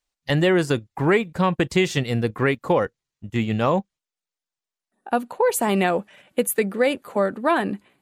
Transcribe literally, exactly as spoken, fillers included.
And there is a great competition in the Great Court. Do you know? Of course I know. It's the Great Court Run,